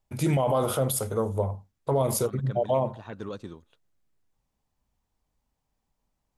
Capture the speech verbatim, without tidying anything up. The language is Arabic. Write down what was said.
تيم مع بعض خمسة كده في بعض طبعا، هم سايبين مع مكملينك بعض. لحد دلوقتي دول؟